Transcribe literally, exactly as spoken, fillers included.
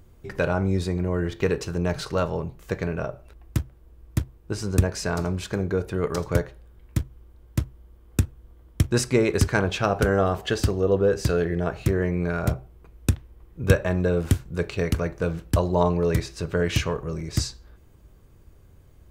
that I'm using in order to get it to the next level and thicken it up. This is the next sound. I'm just going to go through it real quick. This gate is kind of chopping it off just a little bit so that you're not hearing uh, the end of the kick, like the a long release. It's a very short release.